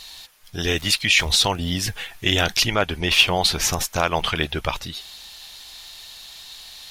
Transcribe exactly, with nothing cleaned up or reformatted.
Les discussions s'enlisent et un climat de méfiance s'installe entre les deux parties.